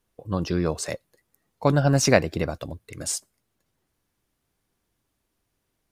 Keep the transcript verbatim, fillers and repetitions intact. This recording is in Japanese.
の重要性、こんな話ができればと思っています。